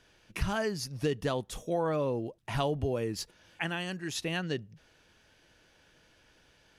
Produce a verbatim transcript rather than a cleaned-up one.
Because the Del Toro Hellboys, and I understand that